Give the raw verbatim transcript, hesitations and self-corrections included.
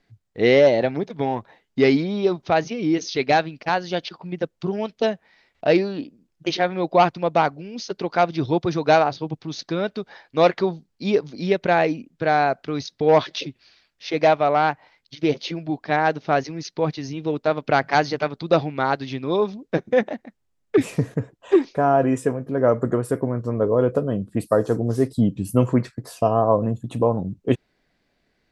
É, era muito bom. E aí eu fazia isso, chegava em casa, já tinha comida pronta, aí eu deixava meu quarto uma bagunça, trocava de roupa, jogava as roupas pros cantos. Na hora que eu ia, ia para para pro esporte, chegava lá, divertia um bocado, fazia um esportezinho, voltava pra casa, já tava tudo arrumado de novo. Cara, isso é muito legal, porque você comentando agora, eu também fiz parte de algumas equipes. Não fui de futsal, nem de futebol, não.